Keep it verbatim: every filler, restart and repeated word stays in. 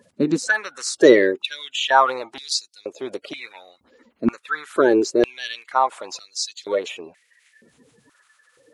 They descended the stair, Toad shouting abuse at them through the keyhole, and the three friends then met in conference on the situation.